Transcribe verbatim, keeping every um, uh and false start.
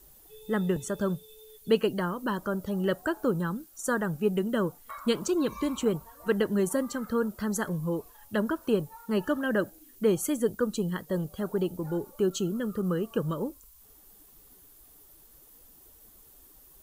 làm đường giao thông. Bên cạnh đó, bà còn thành lập các tổ nhóm do đảng viên đứng đầu, nhận trách nhiệm tuyên truyền, vận động người dân trong thôn tham gia ủng hộ, đóng góp tiền, ngày công lao động để xây dựng công trình hạ tầng theo quy định của Bộ Tiêu chí Nông thôn mới kiểu mẫu.